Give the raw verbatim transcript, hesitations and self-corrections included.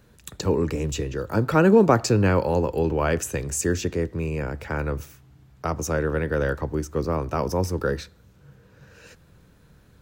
Total game changer. I'm kind of going back to now all the old wives things. Saoirse gave me a can of apple cider vinegar there a couple weeks ago as well, and that was also great.